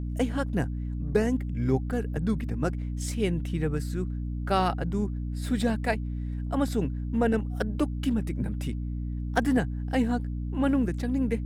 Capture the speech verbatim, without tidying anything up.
ꯑꯩꯍꯥꯛꯅ bank locker ꯑꯗꯨꯒꯤꯗꯃꯛ ꯁꯦꯟ ꯊꯤꯔꯕꯁꯨ ꯀꯥ ꯑꯗꯨ ꯁꯨꯖꯥ ꯀꯥꯏ ꯑꯃꯁꯨꯡ ꯃꯅꯝ ꯑꯗꯨꯛꯀꯤ ꯃꯇꯤꯛ ꯅꯝꯊꯤ, ꯑꯗꯨꯅ ꯑꯩꯍꯥꯛ ꯃꯅꯨꯡꯗ ꯆꯪꯅꯤꯡꯗꯦ ꯫